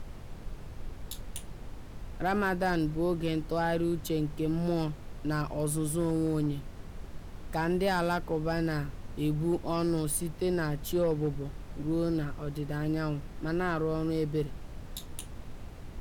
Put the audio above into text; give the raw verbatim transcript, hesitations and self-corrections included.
Ramadan bụ oge ntụgharị uche nke mmụọ na ọzụzụ onwe onye, ka ndị Alakụba na-ebu ọnụ site na chi ọbụbọ ruo na ọdịda anyanwụ ma na-arụ ọrụ ebere.